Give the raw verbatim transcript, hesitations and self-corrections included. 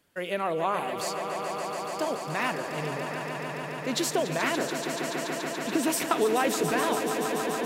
in our lives don't matter anymore. They just don't matter because that's not what life's about.